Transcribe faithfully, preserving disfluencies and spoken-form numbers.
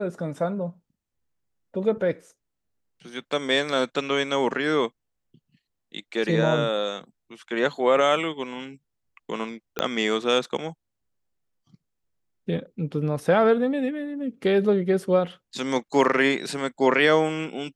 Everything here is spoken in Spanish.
Descansando. ¿Tú qué pex? Pues yo también, la neta ando bien aburrido. Y quería, Simón. pues quería jugar a algo con un, con un amigo, ¿sabes cómo? Sí, Pues no sé, a ver, dime, dime, dime, ¿qué es lo que quieres jugar? Se me ocurrí, se me ocurría un, un